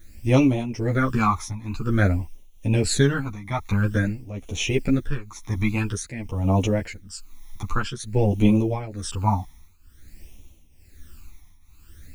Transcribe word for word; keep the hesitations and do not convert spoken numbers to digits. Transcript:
The young man drove out the oxen into the meadow, and no sooner had they got there than, like the sheep and the pigs, they began to scamper in all directions, the precious bull being the wildest of all.